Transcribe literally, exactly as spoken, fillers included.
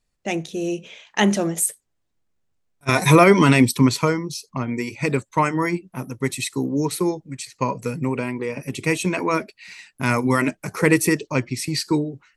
Thank you. And Thomas. Uh, hello, my name's Thomas Holmes. I'm the head of primary at the British School Warsaw, which is part of the Nord Anglia Education Network. Uh, we're an accredited I P C school